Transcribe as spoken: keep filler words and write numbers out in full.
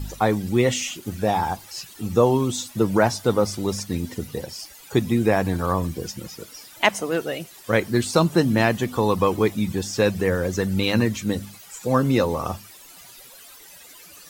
I wish that those, the rest of us listening to this, could do that in our own businesses. Absolutely. Right. There's something magical about what you just said there as a management formula